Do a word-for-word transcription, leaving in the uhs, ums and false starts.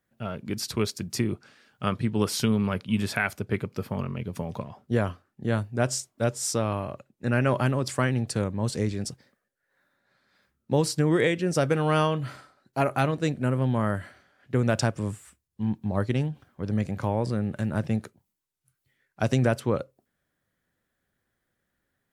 uh, gets twisted too. Um, people assume like you just have to pick up the phone and make a phone call. Yeah, yeah, that's that's, uh, and I know I know it's frightening to most agents. Most newer agents I've been around, I don't, I don't think none of them are doing that type of marketing where they're making calls, and and I think, I think that's what